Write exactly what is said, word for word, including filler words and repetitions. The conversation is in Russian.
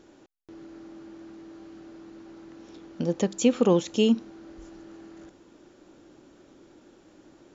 детектив русский